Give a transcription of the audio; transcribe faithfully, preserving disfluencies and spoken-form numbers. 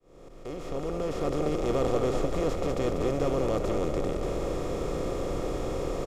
এই সমন্বয় সাধনই এবার হবে সুখী স্ট্রিটের বৃন্দাবন মাতৃমন্দিরে।